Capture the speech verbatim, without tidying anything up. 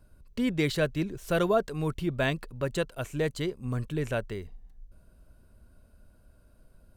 ती देशातील सर्वात मोठी बँक बचत असल्याचे म्हंटले जाते.